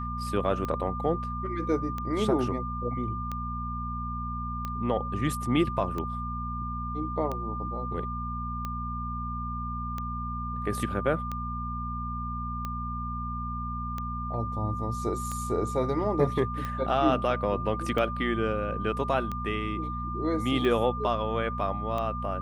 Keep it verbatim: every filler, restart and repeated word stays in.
se rajoute à ton compte. Mais t'as dit mille chaque ou jour. Bien trois mille? Non, juste mille par jour. mille par jour, d'accord. Oui. Qu'est-ce que tu préfères? Attends, attends, ça, ça, ça demande un petit peu de calcul. Ah, d'accord. Donc, tu calcules euh, le total des Oui, c'est mille euros c'est- par, ouais, par mois. t'as-